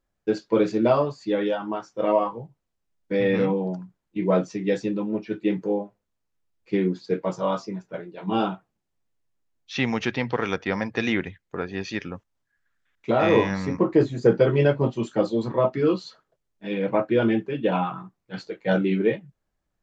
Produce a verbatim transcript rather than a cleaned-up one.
Entonces, por ese lado sí había más trabajo, Ujú. pero igual seguía siendo mucho tiempo que usted pasaba sin estar en llamada. Sí, mucho tiempo relativamente libre, por así decirlo. Claro, sí, Em, porque si usted termina con sus casos rápidos, eh, rápidamente, ya, ya usted queda libre.